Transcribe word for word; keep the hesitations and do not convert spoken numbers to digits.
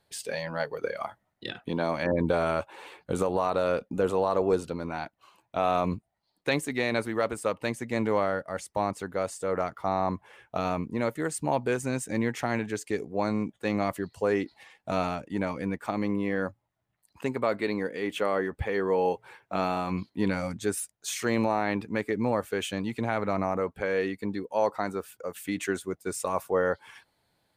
staying right where they are. Yeah. You know, and uh, there's a lot of, there's a lot of wisdom in that. Um, thanks again, as we wrap this up, thanks again to our, our sponsor, gusto dot com. Um, you know, if you're a small business and you're trying to just get one thing off your plate, uh, you know, in the coming year, think about getting your H R, your payroll, um, you know, just streamlined, make it more efficient. You can have it on auto pay. You can do all kinds of, of features with this software.